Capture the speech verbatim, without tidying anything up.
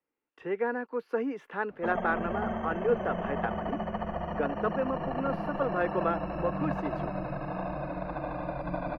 ठेगानाको सही स्थान फेला पार्नमा अन्योलता भए तापनि गन्तव्यमा पुग्न सफल भएकोमा म खुसी छु।